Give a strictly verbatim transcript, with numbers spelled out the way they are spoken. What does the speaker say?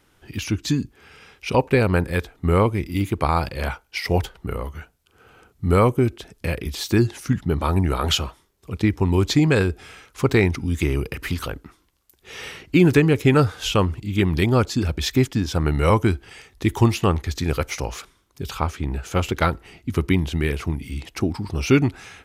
et stykke tid, så opdager man, at mørke ikke bare er sort mørke. Mørket er et sted fyldt med mange nuancer, og det er på en måde temaet for dagens udgave af Pilgrim. En af dem, jeg kender, som igennem længere tid har beskæftiget sig med mørket, det er kunstneren Christine Repsdorff. Jeg traf hende første gang i forbindelse med, at hun i to tusind og sytten